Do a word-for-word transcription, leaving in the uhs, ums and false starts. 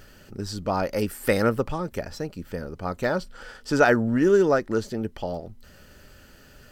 This is by a fan of the podcast. Thank you, fan of the podcast. It says, I really like listening to Paul.